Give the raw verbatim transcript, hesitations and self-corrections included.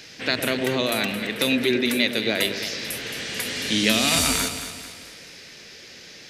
Tatrabuhaan itong building nito guys. Yan.